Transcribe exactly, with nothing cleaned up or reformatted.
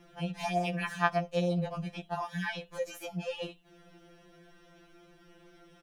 ไม่แพงราคากันเองเดี๋ยวผมไปติดต่อให้เบอร์ที่เซ็นเอง